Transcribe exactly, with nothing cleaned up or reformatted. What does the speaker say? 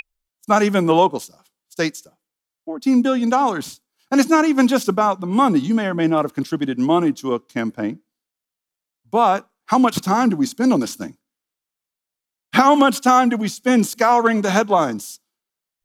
It's not even the local stuff, state stuff. fourteen billion dollars. And it's not even just about the money. You may or may not have contributed money to a campaign. But how much time do we spend on this thing? How much time do we spend scouring the headlines?